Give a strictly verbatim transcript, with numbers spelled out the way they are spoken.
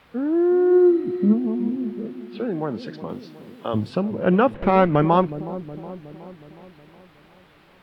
Mm, certainly more than six months. Um, some enough time. My mom.